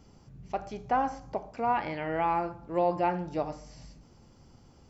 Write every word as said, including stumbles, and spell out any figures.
Fajitas Dhokla and Rogan Josh